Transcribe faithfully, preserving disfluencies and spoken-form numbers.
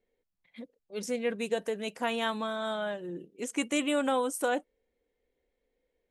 El señor Bigotes me caía mal. Es que tenía una voz toda